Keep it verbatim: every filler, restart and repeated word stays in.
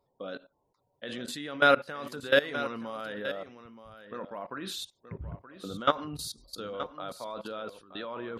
But as you can see, I'm out of town today in one of my uh, rental properties, rental properties in the mountains. So I apologize for the audio